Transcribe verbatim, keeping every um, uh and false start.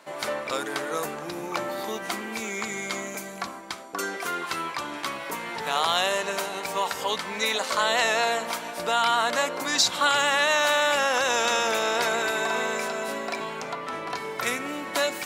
قرب وخدني، تعالى في حضني الحياة، بعدك مش حياة.